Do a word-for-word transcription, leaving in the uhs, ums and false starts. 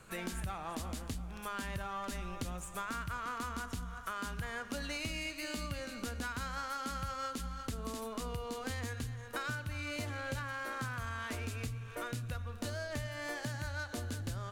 Star, my darling, cross my heart, I'll never leave you in the dark. Oh, and I'll be alive on top of the